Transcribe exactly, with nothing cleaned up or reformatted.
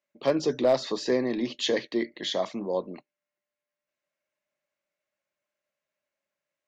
Panzerglas versehene Lichtschächte geschaffen worden.